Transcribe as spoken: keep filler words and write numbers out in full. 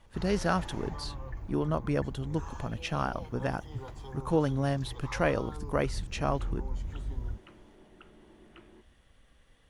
For days afterwards, you will not be able to look upon a child without recalling Lamb's portrayal of the grace of childhood.